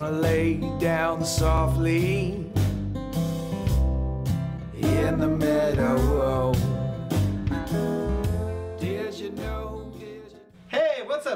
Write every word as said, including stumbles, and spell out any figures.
Lay down softly in the meadow. Did you know? Did you... Hey, what's up?